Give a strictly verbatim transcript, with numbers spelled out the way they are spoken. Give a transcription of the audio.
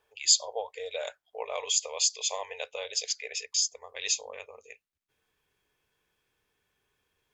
Mängis avokeele hoolealuste vastu saamine tõeliseks kirsiks tema välisooajatordil.